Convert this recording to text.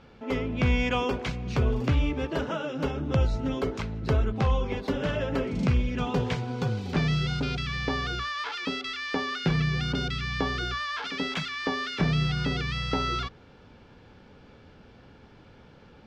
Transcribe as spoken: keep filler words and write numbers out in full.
ایران جانی بدهم از نو در پای تو ایران.